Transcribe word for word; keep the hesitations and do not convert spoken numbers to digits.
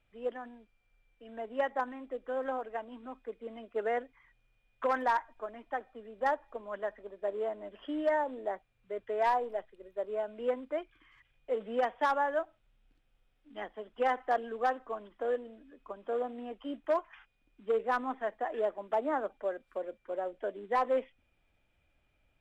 dieron inmediatamente todos los organismos que tienen que ver con, la, con esta actividad, como es la Secretaría de Energía, la B P A y la Secretaría de Ambiente. El día sábado me acerqué hasta el lugar con todo, el, con todo mi equipo, llegamos hasta, y acompañados por, por, por autoridades